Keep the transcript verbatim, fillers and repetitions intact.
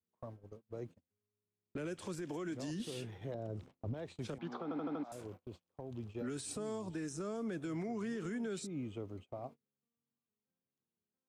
crumbled up bacon. La lettre aux Hébreux le dit, chapitre neuf, le sort des hommes est de mourir une